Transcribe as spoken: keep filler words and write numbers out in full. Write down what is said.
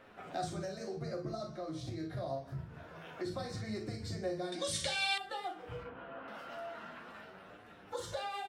That's when a little bit of blood goes to your cock. It's basically your dick's in there going, what's going on? What's going on?